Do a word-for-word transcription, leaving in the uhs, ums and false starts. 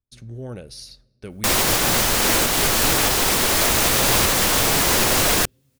warn us that we